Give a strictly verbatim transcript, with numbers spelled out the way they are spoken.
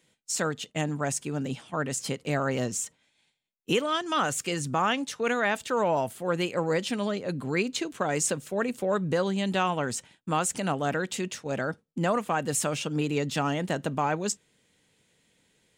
search and rescue in the hardest hit areas. Elon Musk is buying Twitter after all for the originally agreed to price of forty-four billion dollars. Musk, in a letter to Twitter, notified the social media giant that the buy was